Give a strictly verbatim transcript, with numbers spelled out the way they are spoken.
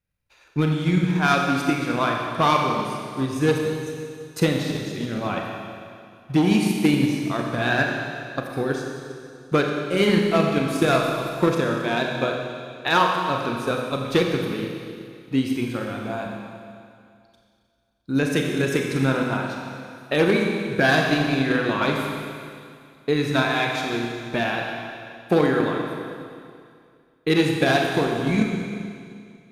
When you have these things in your life, problems, resistance, tensions in your life, these things are bad, of course, but in and of themselves, of course they are bad, but out of themselves, objectively, these things are not bad. Let's take, let's take it to another notch. Every bad thing in your life is not actually bad for your life. It is bad for you